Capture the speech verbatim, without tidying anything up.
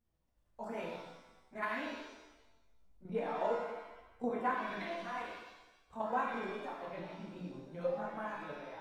โอเคงั้นเดี๋ยวกูไปจ้างทนายให้เพราะว่ากูรู้จักเป็นทีวีอยู่เยอะมากๆเลย